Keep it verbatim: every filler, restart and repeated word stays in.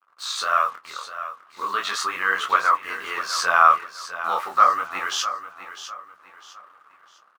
uh, you know, religious leaders, whether it is uh, local government leaders,